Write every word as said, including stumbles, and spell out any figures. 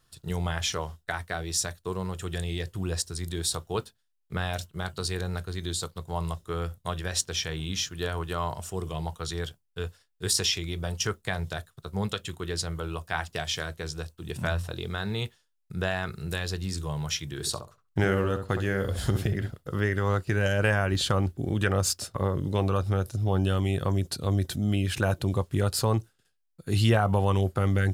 nyomás a ká ká vé szektoron, hogy hogyan élje túl ezt az időszakot, mert, mert azért ennek az időszaknak vannak ö, nagy vesztesei is, ugye, hogy a, a forgalmak azért ö, összességében csökkentek. Tehát mondhatjuk, hogy ezen belül a kártyás elkezdett ugye felfelé menni, de, de ez egy izgalmas időszak. Én örülök, hogy végre, végre valaki reálisan ugyanazt a gondolatmenetet mondja, ami, amit, amit mi is látunk a piacon. Hiába van open